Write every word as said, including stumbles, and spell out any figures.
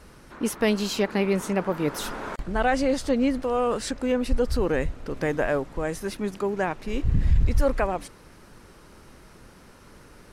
I spędzić jak najwięcej na powietrzu. Na razie jeszcze nic, bo szykujemy się do córy tutaj do Ełku, a jesteśmy z Gołdapi i córka ma